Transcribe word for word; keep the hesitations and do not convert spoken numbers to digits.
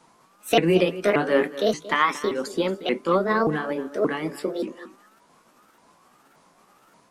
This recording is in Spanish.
Ser director de orquesta ha sido siempre toda una aventura en su vida.